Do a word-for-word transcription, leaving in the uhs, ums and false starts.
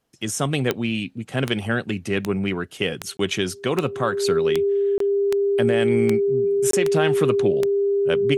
is something that we we kind of inherently did when we were kids, which is go to the parks early and then save time for the pool. Uh,